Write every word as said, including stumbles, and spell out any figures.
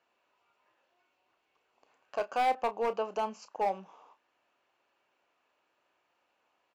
какая погода в донском